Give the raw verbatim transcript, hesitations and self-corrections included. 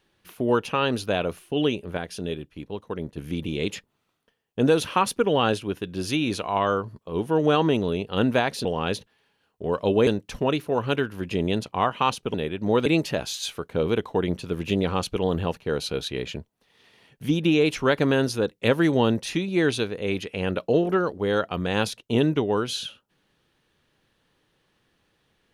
four times that of fully vaccinated people, according to V D H. And those hospitalized with the disease are overwhelmingly unvaccinated, or away than twenty-four hundred Virginians are hospitalized, more than tests for COVID, according to the Virginia Hospital and Healthcare Association. V D H recommends that everyone two years of age and older wear a mask indoors